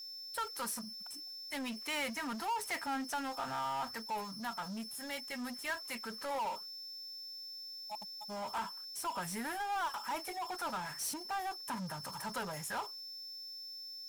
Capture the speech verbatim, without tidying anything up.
ちょっと吸ってみて、でもどうして感じたのかなーってこう、なんか見つめて向き合っていくと、あ、そうか、自分は相手のことが心配だったんだとか、例えばですよ。